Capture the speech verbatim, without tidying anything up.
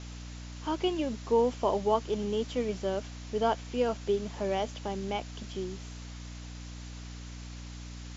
How can you go for a walk in a nature reserve without fear of being harassed by macaques?